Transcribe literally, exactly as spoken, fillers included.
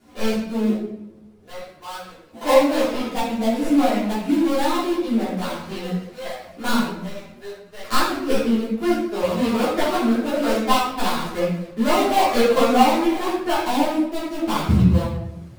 e tu, come il capitalismo renda più morali i mercati, ma anche in questo libro c'è comunque questa frase: l'uomo economico è interpretativo.